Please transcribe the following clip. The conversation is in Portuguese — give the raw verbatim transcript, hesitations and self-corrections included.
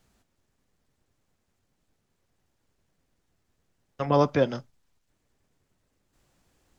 Não vale a pena.